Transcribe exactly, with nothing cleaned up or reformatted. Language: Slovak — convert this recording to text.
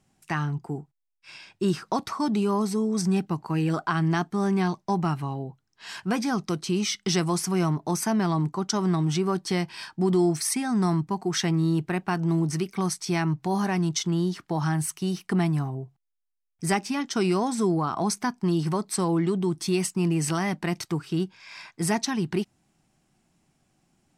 tánku. Ich odchod Józu znepokojil a napĺňal obavou. Vedel totiž, že vo svojom osamelom kočovnom živote budú v silnom pokušení prepadnúť zvyklostiam pohraničných pohanských kmeňov. Zatiaľ, čo Józu a ostatných vodcov ľudu tiesnili zlé predtuchy, začali pri